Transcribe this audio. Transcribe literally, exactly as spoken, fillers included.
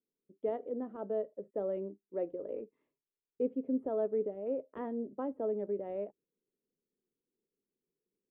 get in the habit of selling regularly. If you can sell every day, and by selling every day,